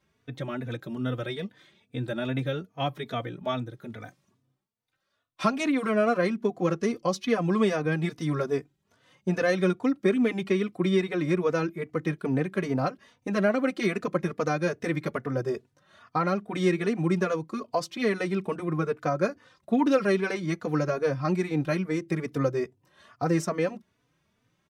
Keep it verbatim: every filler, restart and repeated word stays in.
லட்சம் ஆண்டுகளுக்கு முன்னர் வரையில் இந்த நலடிகள் ஆப்பிரிக்காவில் வாழ்ந்திருக்கின்றன. ஹங்கேரியுடனான ரயில் போக்குவரத்தை ஆஸ்திரியா முழுமையாக நிறுத்தியுள்ளது. இந்த ரயில்களுக்குள் பெரும் எண்ணிக்கையில் குடியேறிகள் ஏறுவதால் ஏற்பட்டிருக்கும் நெருக்கடியினால் இந்த நடவடிக்கை எடுக்கப்பட்டிருப்பதாக தெரிவிக்கப்பட்டுள்ளது. ஆனால் குடியேறிகளை முடிந்த அளவுக்கு ஆஸ்திரியா எல்லையில் கொண்டு விடுவதற்காக கூடுதல் ரயில்களை இயக்க உள்ளதாக ஹங்கேரியின் ரயில்வே தெரிவித்துள்ளது. அதே சமயம்